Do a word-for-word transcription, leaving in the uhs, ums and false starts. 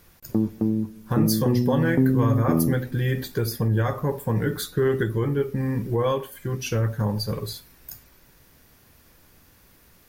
Hans von Sponeck war Ratsmitglied des von Jakob von Uexküll gegründeten World Future Councils.